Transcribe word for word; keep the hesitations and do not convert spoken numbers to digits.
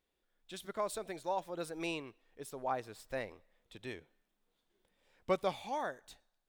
Just because something's lawful doesn't mean it's the wisest thing to do. But the heart